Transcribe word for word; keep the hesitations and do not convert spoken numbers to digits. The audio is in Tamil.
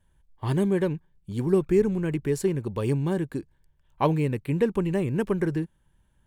ஆனா மேடம், இவ்ளோ பேரு முன்னாடி பேச எனக்கு பயமா இருக்கு. அவங்க என்ன கிண்டல் பண்ணினா என்ன பண்றது?